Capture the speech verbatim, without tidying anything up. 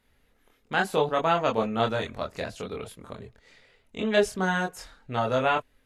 من سهرابم و با نادا این پادکست رو درست میکنیم. این قسمت نادا رفت